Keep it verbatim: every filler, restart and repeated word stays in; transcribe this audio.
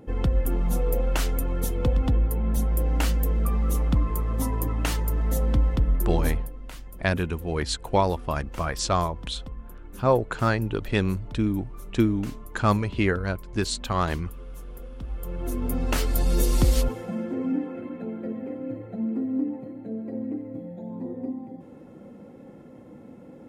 Boy, added a voice qualified by sobs. How kind of him to, to come here at this time.